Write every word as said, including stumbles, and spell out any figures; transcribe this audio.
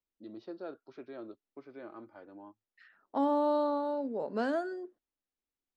你们现在不是这样的，不是这样安排的吗？哦，我们